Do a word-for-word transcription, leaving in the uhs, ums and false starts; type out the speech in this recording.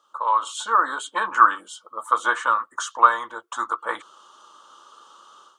caused serious injuries, the physician explained to the patient.